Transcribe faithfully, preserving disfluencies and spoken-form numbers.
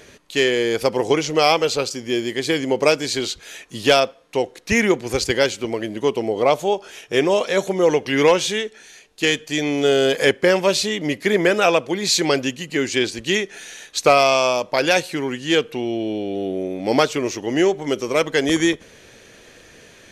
και θα προχωρήσουμε άμεσα στη διαδικασία δημοπράτησης για το κτίριο που θα στεγάσει το μαγνητικό τομογράφο, ενώ έχουμε ολοκληρώσει και την επέμβαση, μικρή μένα, αλλά πολύ σημαντική και ουσιαστική, στα παλιά χειρουργεία του Μαμάτσιου νοσοκομείου που μετατράπηκαν ήδη